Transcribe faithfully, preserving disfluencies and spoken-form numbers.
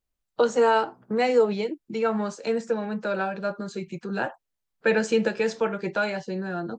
O sea, me ha ido bien, digamos, en este momento la verdad no soy titular, pero siento que es por lo que todavía soy nueva, ¿no?